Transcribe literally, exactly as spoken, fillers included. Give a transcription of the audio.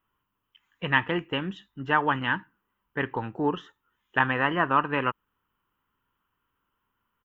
En aquell temps ja guanyà, per concurs, la medalla d'or de l'Orquestra.